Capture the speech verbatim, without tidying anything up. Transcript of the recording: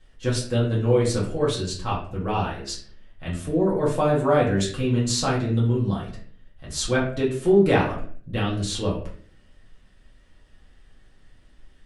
Just then the noise of horses topped the rise, and four or five riders came in sight in the moonlight, and swept at full gallop down the slope.